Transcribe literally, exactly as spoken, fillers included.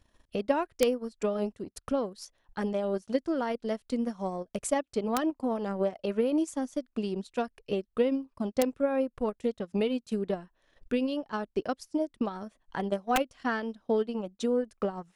A dark day was drawing to its close, and there was little light left in the hall, except in one corner where a rainy sunset gleam struck a grim contemporary portrait of Mary Tudor, bringing out the obstinate mouth and the white hand holding a jeweled glove.